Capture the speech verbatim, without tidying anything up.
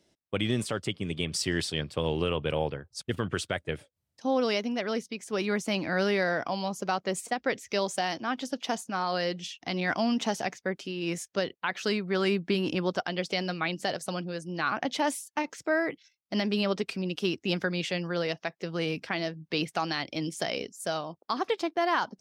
but he didn't start taking the game seriously until a little bit older. It's a different perspective. Totally. I think that really speaks to what you were saying earlier, almost about this separate skill set, not just of chess knowledge and your own chess expertise, but actually really being able to understand the mindset of someone who is not a chess expert, and then being able to communicate the information really effectively, kind of based on that insight. So I'll have to check that out.